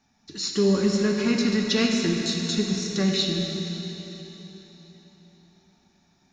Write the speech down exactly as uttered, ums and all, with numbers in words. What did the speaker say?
store is located adjacent to the station.